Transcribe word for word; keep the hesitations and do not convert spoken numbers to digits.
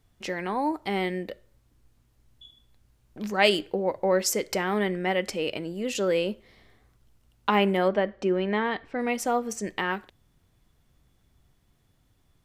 journal and write or, or sit down and meditate. And usually I know that doing that for myself is an act